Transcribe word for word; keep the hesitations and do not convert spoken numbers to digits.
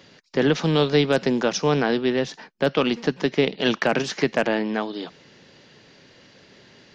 Telefono dei baten kasuan, adibidez, datu litzateke elkarrizketaren audioa.